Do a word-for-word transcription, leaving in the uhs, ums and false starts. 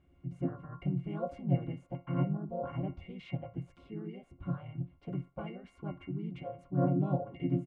observer can fail to notice the admirable adaptation of this curious pine to the fire-swept regions where alone it is